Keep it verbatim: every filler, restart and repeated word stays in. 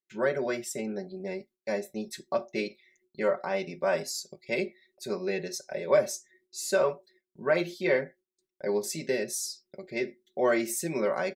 right away saying that you guys need to update your iDevice, okay, to the latest iOS. So right here, I will see this, okay, or a similar icon.